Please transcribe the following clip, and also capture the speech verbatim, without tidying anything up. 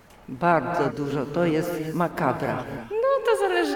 Bardzo dużo. To jest makabra. No to zależy